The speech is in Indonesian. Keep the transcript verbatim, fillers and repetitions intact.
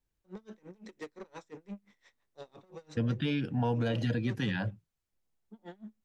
banget, yang penting kerja keras, yang penting eh, apa Yang bahasanya penting mau belajar gitu ya. mm-mm.